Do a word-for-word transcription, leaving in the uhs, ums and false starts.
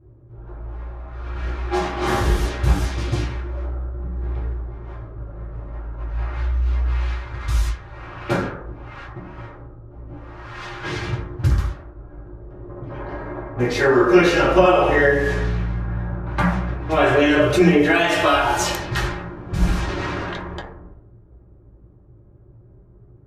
Make sure we're pushing a puddle here. Otherwise we end up with too many dry spots.